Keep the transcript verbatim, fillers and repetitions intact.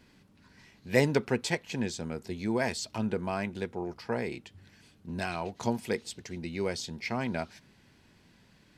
Then the protectionism of the U S undermined liberal trade. Now conflicts between the U S and China